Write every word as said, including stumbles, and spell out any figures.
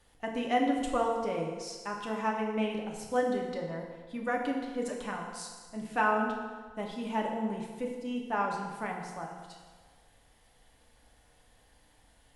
At the end of twelve days, after having made a splendid dinner, he reckoned his accounts and found that he had only fifty thousand francs left.